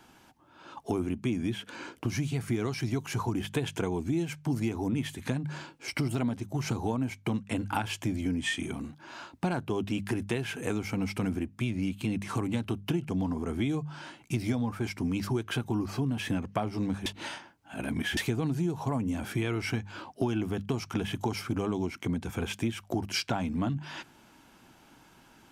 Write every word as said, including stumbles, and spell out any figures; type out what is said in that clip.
Ο Ευρυπίδης τους είχε αφιερώσει δύο ξεχωριστές τραγωδίες που διαγωνίστηκαν στους δραματικούς αγώνες των εν άστη Διονυσίων. Παρά το ότι οι κριτές έδωσαν στον Ευρυπίδη εκείνη τη χρονιά το τρίτο μόνο βραβείο, οι δυο μορφές του μύθου εξακολουθούν να συναρπάζουν μέχρι σχεδόν δύο χρόνια αφιέρωσε ο Ελβετός κλασικός φιλόλογος και μεταφραστής Κουρτ Στάινμαν